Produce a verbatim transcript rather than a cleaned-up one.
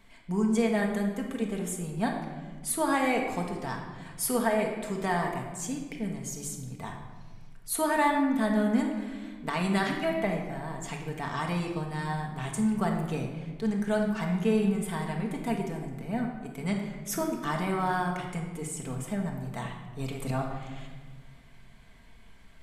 문제에 나왔던 뜻풀이대로 쓰이면 수하에 거두다, 수하에 두다 같이 표현할 수 있습니다. 수하라는 단어는 나이나 학열 따위가 자기보다 아래이거나 낮은 관계 또는 그런 관계에 있는 사람을 뜻하기도 하는데요. 이때는 손 아래와 같은 뜻으로 사용합니다. 예를 들어